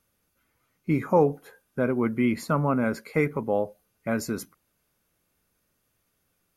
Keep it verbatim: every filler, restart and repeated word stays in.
He hoped that it would be someone as capable as his